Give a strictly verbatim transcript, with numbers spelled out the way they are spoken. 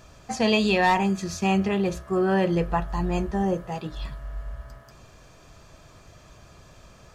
Suele llevar en su centro el escudo del departamento de Tarija.